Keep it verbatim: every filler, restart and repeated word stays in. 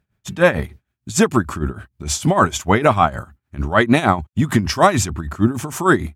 Today, ZipRecruiter, the smartest way to hire. And right now, you can try ZipRecruiter for free.